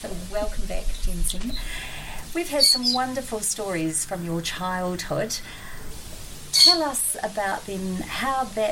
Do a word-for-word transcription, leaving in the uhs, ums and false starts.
Welcome back, Jensen. We've had some wonderful stories from your childhood. Tell us about them, how that